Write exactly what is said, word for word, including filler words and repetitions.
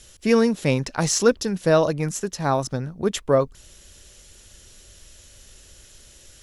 Feeling faint, I slipped and fell against the talisman, which broke.